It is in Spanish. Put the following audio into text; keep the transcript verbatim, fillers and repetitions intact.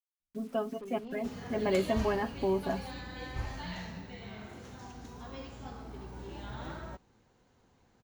Entonces siempre se merecen buenas cosas.